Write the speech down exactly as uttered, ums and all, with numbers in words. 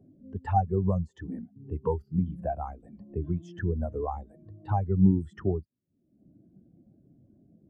The tiger runs to him. They both leave that island. They reach to another island. Tiger moves towards